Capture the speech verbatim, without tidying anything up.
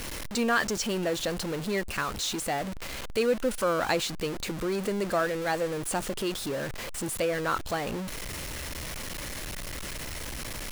"Do not detain those gentlemen here, Count," she said. "They would prefer, I should think, to breathe in the garden rather than suffocate here, since they are not playing."